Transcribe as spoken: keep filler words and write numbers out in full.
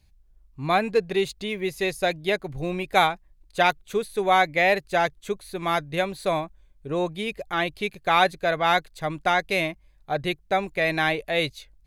मन्द दृष्टि विशेषज्ञक भूमिका चाक्षुष वा गैर चाक्षुष माध्यमसँ रोगीक आँखिक काज करबाक क्षमताकेँ अधिकतम कयनाय अछि।